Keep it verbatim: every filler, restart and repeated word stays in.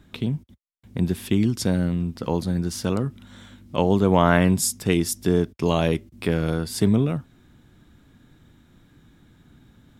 working in the fields and also in the cellar, all the wines tasted like uh, similar.